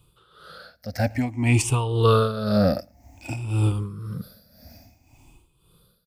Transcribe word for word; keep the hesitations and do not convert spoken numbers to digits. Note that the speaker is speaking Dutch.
Dat heb je ook meestal... Uh, um,